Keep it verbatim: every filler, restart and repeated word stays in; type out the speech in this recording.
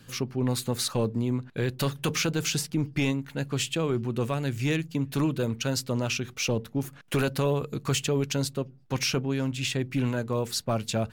w północno-wschodnim, to, to przede wszystkim piękne kościoły, budowane wielkim trudem często naszych przodków, które to kościoły często potrzebują dzisiaj pilnego wsparcia